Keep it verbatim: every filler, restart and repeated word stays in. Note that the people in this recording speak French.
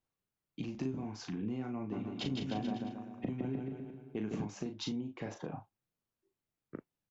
Il devance le Néerlandais Kim van Hummel et le Français Jimmy Casper.